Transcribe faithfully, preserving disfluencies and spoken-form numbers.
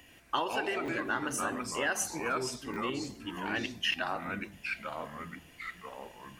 Außerdem unternahm er seine ersten großen Tourneen in die Vereinigten Staaten.